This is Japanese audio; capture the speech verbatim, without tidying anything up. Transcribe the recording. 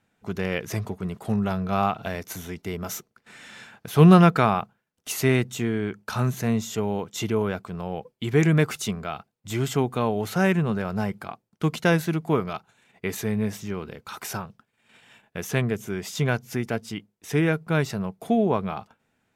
で全国に混乱が、えー、続いています。そんな中、寄生虫感染症治療薬のイベルメクチンが重症化を抑えるのではないかと期待する声が エスエヌエス 上で拡散。先月しちがつついたち、製薬会社のコーアが